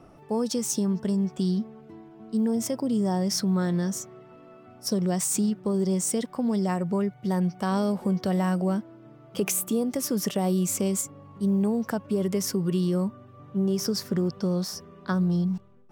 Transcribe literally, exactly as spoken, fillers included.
apoye siempre en ti y no en seguridades humanas. Solo así podré ser como el árbol plantado junto al agua, que extiende sus raíces y nunca pierde su brío ni sus frutos. Amén.